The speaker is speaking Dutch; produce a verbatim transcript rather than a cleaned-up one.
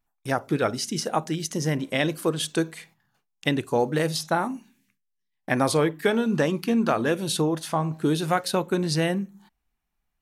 ja, pluralistische atheïsten zijn die eigenlijk voor een stuk in de kou blijven staan. En dan zou je kunnen denken dat L E V een soort van keuzevak zou kunnen zijn.